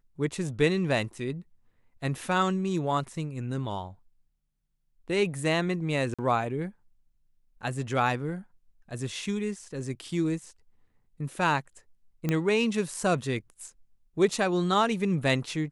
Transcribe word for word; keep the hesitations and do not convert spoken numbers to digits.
which has been invented, and found me wanting in them all. They examined me as a rider, as a driver, as a shootist, as a cueist, in fact, in a range of subjects which I will not even venture